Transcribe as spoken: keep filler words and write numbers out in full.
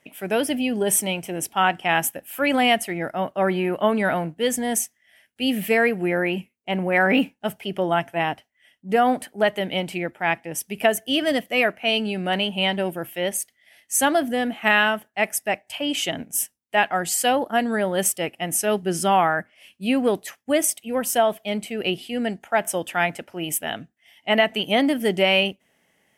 For those of you listening to this podcast that freelance or, your own, or you own your own business, be very weary and wary of people like that. Don't let them into your practice, because even if they are paying you money hand over fist, some of them have expectations that are so unrealistic and so bizarre, you will twist yourself into a human pretzel trying to please them. And at the end of the day,